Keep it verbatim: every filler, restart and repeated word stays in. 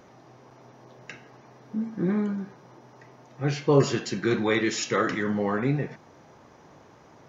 Mm-hmm. I suppose it's a good way to start your morning. If